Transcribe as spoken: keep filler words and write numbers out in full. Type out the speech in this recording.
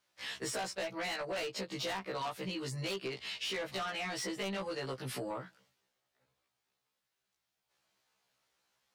The suspect ran away, took the jacket off, and he was naked. Sheriff Don Aaron says they know who they're looking for.